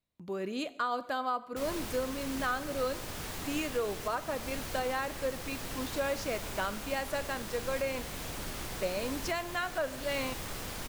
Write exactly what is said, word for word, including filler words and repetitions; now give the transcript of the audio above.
बरीं आवतां वापरून जमीन नांगरून ती रोवपाखातीर तयार करपी कुशळ शेतकामती आसात आमचेकडेन. टॅन्शन ना कसलें.